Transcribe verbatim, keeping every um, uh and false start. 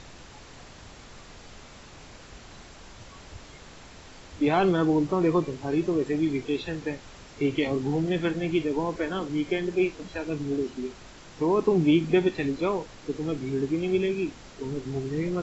यार मैं बोलता हूँ, देखो तुम्हारी तो वैसे भी वेकेशन है, ठीक है, और घूमने फिरने की जगहों पे ना वीकेंड पे ही सबसे ज्यादा भीड़ होती है। तो तुम वीकडे पे चली जाओ, तो तुम्हें भीड़ भी नहीं मिलेगी, तुम्हें घूमने भी